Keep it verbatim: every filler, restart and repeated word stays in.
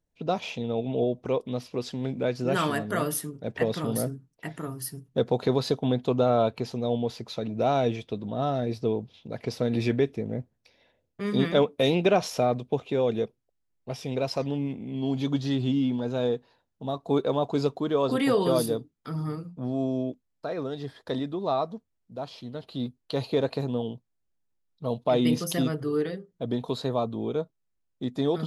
Da China, ou, ou pro- nas proximidades da Não, é China, né? próximo, É é próximo, né? próximo, é próximo. É porque você comentou da questão da homossexualidade e tudo mais, do, da questão L G B T, né? E Uhum, É, é engraçado porque, olha, assim, engraçado não, não digo de rir, mas é uma, co- é uma coisa curiosa, porque, olha, curioso. Uhum, o Tailândia fica ali do lado da China, que quer queira, quer não, é um é bem país que conservadora. é bem conservadora, e tem outros